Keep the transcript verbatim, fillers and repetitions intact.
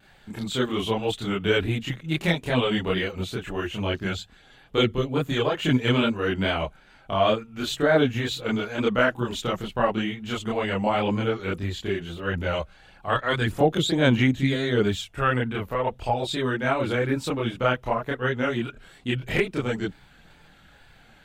Conservatives almost in a dead heat. You, you can't count anybody out in a situation like this. But but with the election imminent right now, uh, the strategies and the, and the backroom stuff is probably just going a mile a minute at these stages right now. Are are they focusing on G T A? Are they trying to develop policy right now? Is that in somebody's back pocket right now? You'd, you'd hate to think that